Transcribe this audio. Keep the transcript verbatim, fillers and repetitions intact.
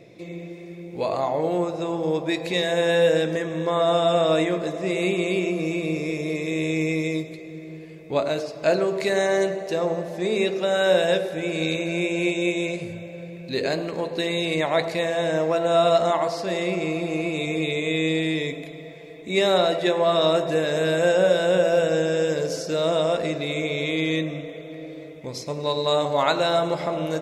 وأعوذ بك مما يؤذيك وأسألك التوفيق فيه لأن أطيعك ولا أعصيك يا جواد السائلين. وصلى الله على محمد